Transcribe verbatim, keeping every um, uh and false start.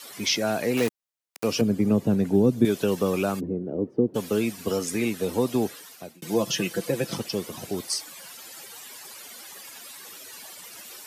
תשעה אלה. שלוש המדינות הנגועות ביותר בעולם הן ארצות הברית, ברזיל והודו. הדיווח של כתבת חדשות החוץ.